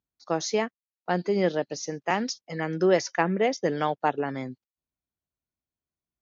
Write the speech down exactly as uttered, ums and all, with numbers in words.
Escòcia van tenir representants en ambdues cambres del nou parlament.